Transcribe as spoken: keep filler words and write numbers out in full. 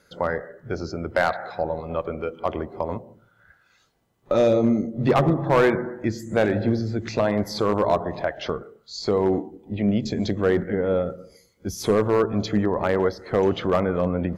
That's why this is in the bad column and not in the ugly column. Um, the ugly part is that it uses a client-server architecture. So you need to integrate a, a server into your iOS code to run it on an